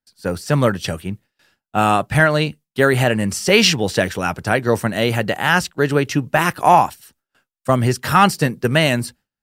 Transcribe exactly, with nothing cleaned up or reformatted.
so similar to choking. Uh, apparently, Gary had an insatiable sexual appetite. Girlfriend A had to ask Ridgway to back off from his constant demands